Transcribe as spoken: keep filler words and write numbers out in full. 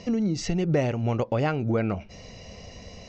nonyise ni ber mondo oyang' gweno.